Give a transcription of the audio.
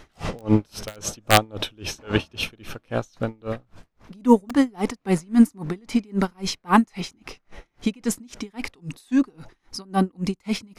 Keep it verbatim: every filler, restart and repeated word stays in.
Und da ist die Bahn natürlich sehr wichtig für die Verkehrswende. Guido Rumpel leitet bei Siemens Mobility den Bereich Bahntechnik. Hier geht es nicht direkt um Züge, sondern um die Technik